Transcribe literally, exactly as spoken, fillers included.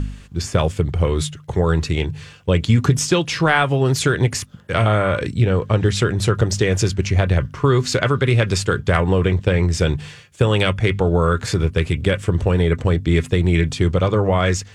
the self-imposed quarantine. Like you could still travel in certain, uh, you know, under certain circumstances, but you had to have proof. So everybody had to start downloading things and filling out paperwork so that they could get from point A to point B if they needed to. But otherwise,